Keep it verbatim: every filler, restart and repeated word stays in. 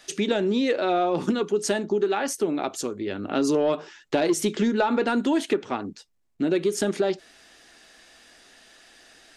Spieler nie äh, hundert Prozent gute Leistungen absolvieren. Also da ist die Glühlampe dann durchgebrannt. Ne, da geht es dann vielleicht